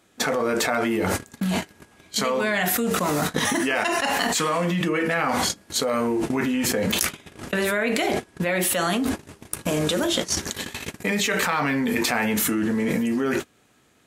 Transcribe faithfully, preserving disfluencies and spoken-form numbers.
total Italia. Yeah. So I think we're in a food coma. Yeah. So how would you do it now? So what do you think? It was very good. Very filling and delicious. And it's your common Italian food. I mean, and you really